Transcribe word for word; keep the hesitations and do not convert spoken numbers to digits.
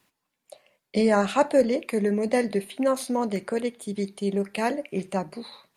Et a rappelé que le modèle de financement des collectivités locales est à bout.